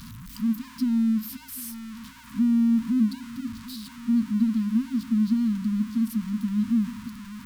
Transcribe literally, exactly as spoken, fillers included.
En fait, euh, face aux, aux deux portes de garage que j'ai dans la pièce vingt et un.